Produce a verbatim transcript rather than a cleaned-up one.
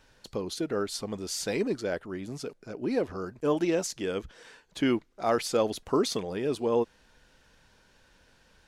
posted are some of the same exact reasons that, that we have heard L D S give to ourselves personally as well.